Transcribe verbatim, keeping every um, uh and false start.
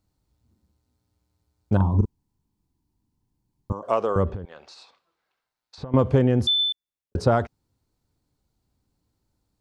Now, there are other opinions. Some opinions it's actually